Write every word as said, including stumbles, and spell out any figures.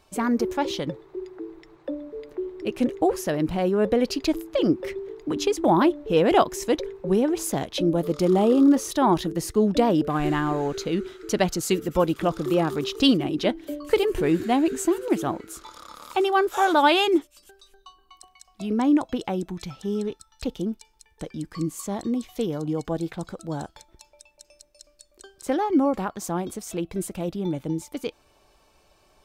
and depression. It can also impair your ability to think, which is why, here at Oxford, we're researching whether delaying the start of the school day by an hour or two to better suit the body clock of the average teenager could improve their exam results. Anyone for a lie-in? You may not be able to hear it ticking, but you can certainly feel your body clock at work. To learn more about the science of sleep and circadian rhythms, visit